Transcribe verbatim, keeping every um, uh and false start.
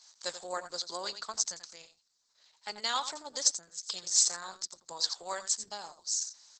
The horn was blowing constantly, and now from a distance came the sound of both horns and bells.